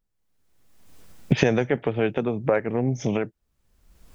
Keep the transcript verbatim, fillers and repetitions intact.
Siento que pues ahorita los backrooms